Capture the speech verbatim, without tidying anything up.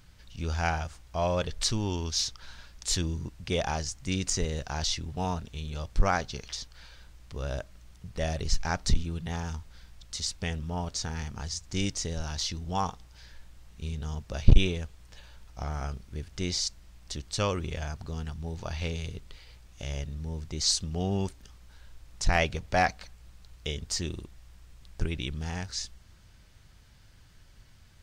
you have all the tools to get as detailed as you want in your project, but that is up to you now to spend more time as detailed as you want, you know. But here um, with this tutorial, I'm gonna move ahead and move this smooth tiger back into three D Max.